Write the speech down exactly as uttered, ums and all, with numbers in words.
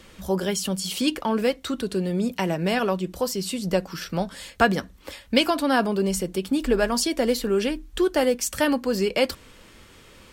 Progrès scientifique enlevait toute autonomie à la mère lors du processus d'accouchement. Pas bien. Mais quand on a abandonné cette technique, le balancier est allé se loger tout à l'extrême opposé, être